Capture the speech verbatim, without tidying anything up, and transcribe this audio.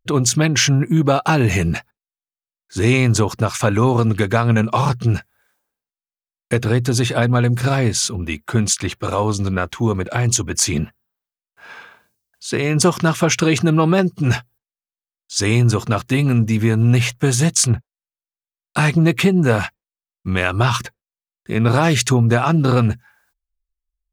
uns Menschen überall hin. Sehnsucht nach verloren gegangenen Orten. Er drehte sich einmal im Kreis, um die künstlich brausende Natur mit einzubeziehen. Sehnsucht nach verstrichenen Momenten. Sehnsucht nach Dingen, die wir nicht besitzen. Eigene Kinder, mehr Macht, den Reichtum der anderen.